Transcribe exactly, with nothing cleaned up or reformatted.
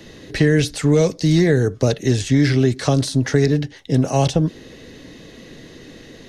Appears throughout the year but is usually concentrated in autumn.